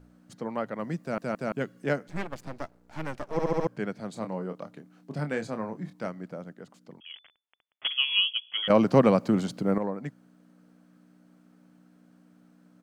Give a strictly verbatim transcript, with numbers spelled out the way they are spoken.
keskustelun aikana mitään. Ja, ja selvästi häntä, häneltä odottiin, että hän sanoo jotakin, mutta hän ei sanonut yhtään mitään sen keskustelun. Ja oli todella tylsistyneen oloinen.